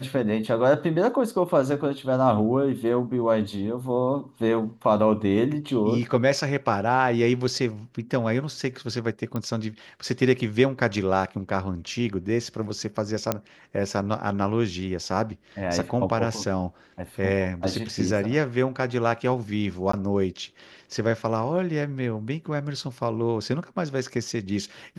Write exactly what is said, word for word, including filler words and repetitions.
diferente. Agora, a primeira coisa que eu vou fazer quando eu estiver na rua e ver o B Y D, eu vou ver o farol dele de E outro. começa a reparar, e aí você. Então, aí eu não sei se você vai ter condição de. Você teria que ver um Cadillac, um carro antigo desse, para você fazer essa, essa ana- analogia, sabe? É, aí Essa fica um pouco, comparação. aí fica um pouco É, mais você difícil, né? precisaria ver um Cadillac ao vivo, à noite. Você vai falar: olha, meu, bem que o Emerson falou, você nunca mais vai esquecer disso.